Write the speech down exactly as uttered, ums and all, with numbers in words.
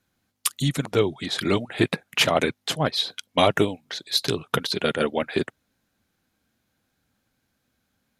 Even though his lone hit charted twice, Mardones is still considered a one-hit.